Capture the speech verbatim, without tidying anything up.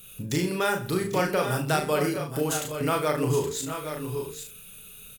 दिनमा दुईपल्ट भन्दा बढी पोस्ट नगर्नुहोस् नगर्नुहोस्